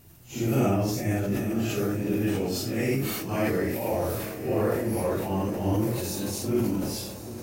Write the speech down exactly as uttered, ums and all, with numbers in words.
Juveniles and immature individuals may migrate far or embark on long-distance movements.